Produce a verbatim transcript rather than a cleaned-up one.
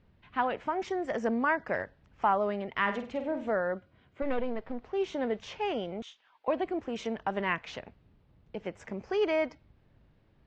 how it functions as a marker following an adjective or verb for noting the completion of a change or the completion of an action. If it's completed,